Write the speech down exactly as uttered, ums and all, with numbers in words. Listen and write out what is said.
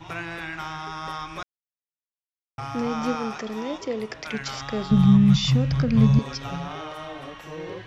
Найди в интернете электрическая зубная щетка для детей.